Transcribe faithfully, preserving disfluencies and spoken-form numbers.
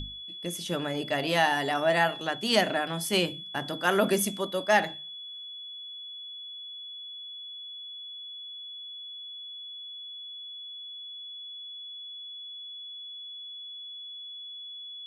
qué sé yo, me dedicaría a labrar la tierra, no sé, a tocar lo que sí puedo tocar.